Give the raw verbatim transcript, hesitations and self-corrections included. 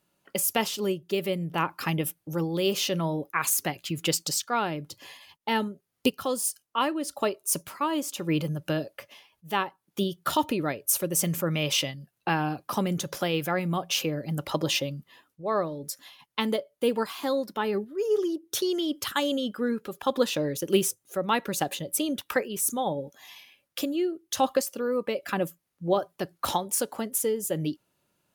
especially given that kind of relational aspect you've just described. Um, because I was quite surprised to read in the book that the copyrights for this information uh, come into play very much here in the publishing world, and that they were held by a really teeny tiny group of publishers. At least from my perception, it seemed pretty small. Can you talk us through a bit kind of what the consequences and the